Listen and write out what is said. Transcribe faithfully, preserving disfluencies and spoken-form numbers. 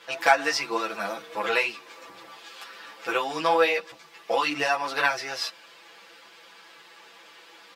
alcaldes y gobernadores por ley. Pero uno ve, hoy le damos gracias